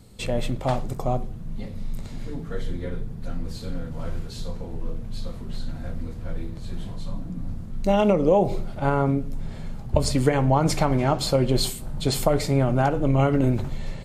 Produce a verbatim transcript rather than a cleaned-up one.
Association part of the club. Yeah. I feel pressure to get it done with sooner and later to stop all the stuff which is going to happen with Paddy Simpson or something. No, not at all. Um, obviously, round one's coming up, so just just focusing on that at the moment and